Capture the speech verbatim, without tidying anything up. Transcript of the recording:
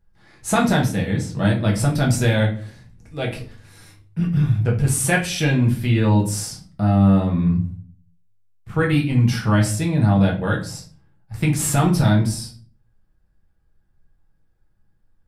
Sometimes there is, right? Like sometimes there, like the perception feels um, pretty interesting in how that works. I think sometimes